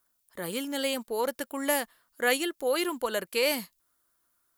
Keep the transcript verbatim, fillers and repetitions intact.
ரயில் நிலையம் போறதுக்குள்ள ரயில் போயிரும் போல இருக்கே.